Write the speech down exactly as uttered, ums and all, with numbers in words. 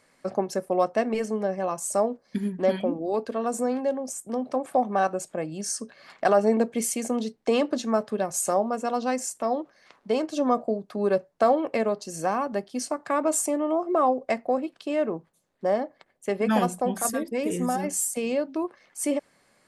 como você falou, até mesmo na relação, né, com o Uhum. outro, elas ainda não s- não estão formadas para isso, elas ainda precisam de tempo de maturação, mas elas já estão dentro de uma cultura tão erotizada que isso acaba sendo normal, é corriqueiro, né? Você vê que elas Não, estão com cada vez certeza. mais cedo se